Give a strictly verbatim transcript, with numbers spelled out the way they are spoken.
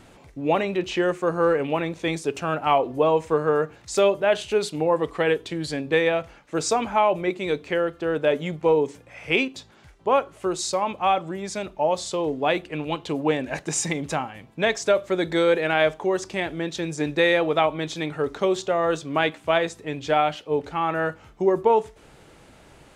wanting to cheer for her and wanting things to turn out well for her. So that's just more of a credit to Zendaya for somehow making a character that you both hate, but for some odd reason also like and want to win at the same time. Next up for the good, and I of course can't mention Zendaya without mentioning her co-stars Mike Faist and Josh O'Connor, who are both